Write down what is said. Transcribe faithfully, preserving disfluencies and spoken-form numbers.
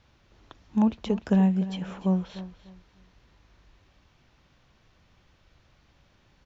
мультик гравити фолз